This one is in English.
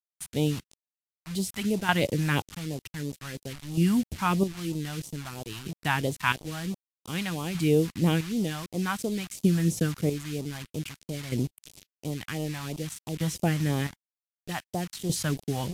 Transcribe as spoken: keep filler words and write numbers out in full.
think, just think about it in that kind of terms where it's like, you probably know somebody that has had one. I know I do. Now you know. And that's what makes humans so crazy and, like, intricate. And, and I don't know. I just, I just find that, that that's just so cool.